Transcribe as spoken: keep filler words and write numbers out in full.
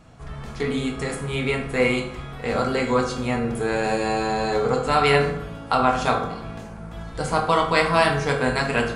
Czyli to jest mniej więcej odległość między Wrocławiem a Warszawą. Do Sapporo pojechałem, żeby nagrać